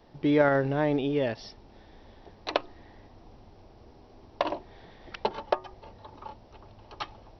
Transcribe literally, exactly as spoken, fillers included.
B R nine E S.